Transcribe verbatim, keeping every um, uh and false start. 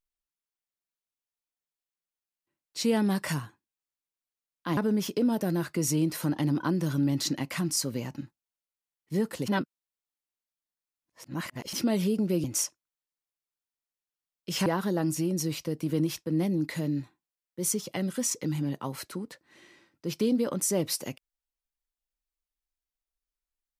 Chiamaka. Ich habe mich immer danach gesehnt, von einem anderen Menschen erkannt zu werden. Wirklich. Na, manchmal hegen wir uns. Ich habe jahrelang Sehnsüchte, die wir nicht benennen können, bis sich ein Riss im Himmel auftut, durch den wir uns selbst erkennen.